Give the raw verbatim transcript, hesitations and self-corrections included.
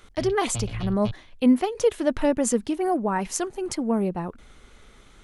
a domestic animal invented for the purpose of giving a wife something to worry about.